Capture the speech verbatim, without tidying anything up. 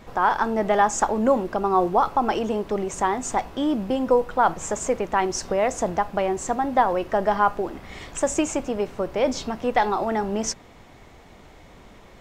Ta ang nadala sa unom ka mga wa pa mailhing tulisan sa e-bingo club sa City Times Square sa Dakbayan sa Mandaue kagahapon. Sa C C T V footage, makita nga unang mis